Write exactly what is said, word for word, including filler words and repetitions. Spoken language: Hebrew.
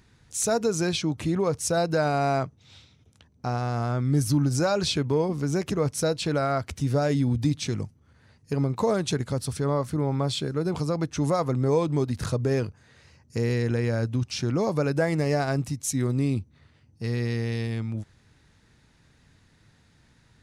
הצד הזה שהוא כאילו הצד ה... המזולזל שבו, וזה כאילו הצד של הכתיבה היהודית שלו. הרמן כהן, שלקראת סוף ימיו אפילו ממש, לא יודע אם חזר בתשובה, אבל מאוד מאוד התחבר אה, ליהדות שלו, אבל עדיין היה אנטי-ציוני אה,